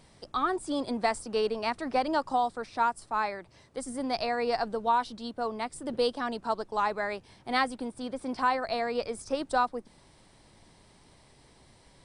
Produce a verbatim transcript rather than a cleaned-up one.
On scene investigating after getting a call for shots fired. This is in the area of the Wash Depot next to the Bay County Public Library. And as you can see, this entire area is taped off with